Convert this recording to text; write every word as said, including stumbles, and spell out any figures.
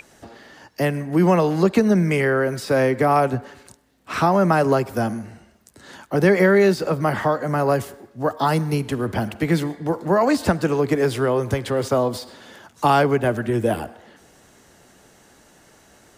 And we want to look in the mirror and say, God, how am I like them? Are there areas of my heart and my life where I need to repent? Because we're, we're always tempted to look at Israel and think to ourselves, I would never do that.